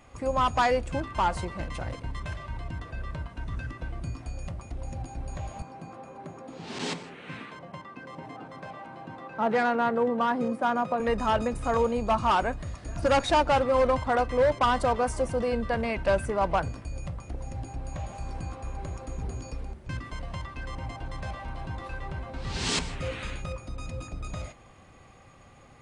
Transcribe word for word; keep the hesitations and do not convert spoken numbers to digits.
क्यों वहां पायरी छूट पासिव है चाहिए। हरियाणाના નૂહમાં હિંસાના પગલે ધાર્મિક સ્થળોની બહાર સુરક્ષા કર્મીઓનો ખડકલો, પાંચ ઓગસ્ટ સુધી ઇન્ટરનેટ સેવા બંધ।